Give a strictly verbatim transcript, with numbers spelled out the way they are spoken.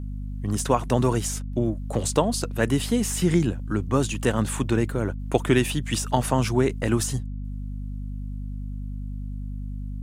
Une histoire d'Andoris, où Constance va défier Cyril, le boss du terrain de foot de l'école, pour que les filles puissent enfin jouer elles aussi.